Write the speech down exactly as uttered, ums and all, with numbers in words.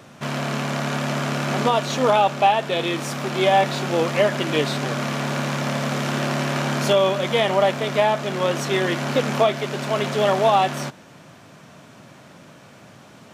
I'm not sure how bad that is for the actual air conditioner. So again, what I think happened was here, he couldn't quite get the twenty-two hundred watts.